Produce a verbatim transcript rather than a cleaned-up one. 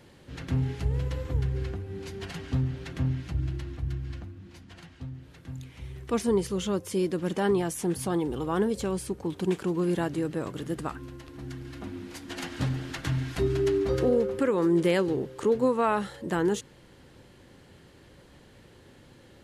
Poštovani slušalci, dobar dan, ja sam Sonja Milovanović, ovo su Kulturni krugovi Radio Beograda dva. U prvom delu krugova danas